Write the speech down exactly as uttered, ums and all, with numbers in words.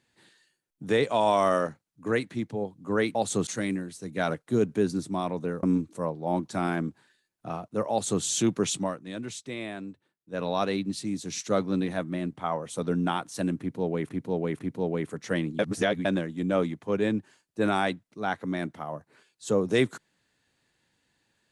They are great people, great also trainers. They got a good business model there for a long time. Uh, they're also super smart, and they understand that a lot of agencies are struggling to have manpower. So they're not sending people away, people away, people away for training. And there, you know, you put in, denied, lack of manpower. So they've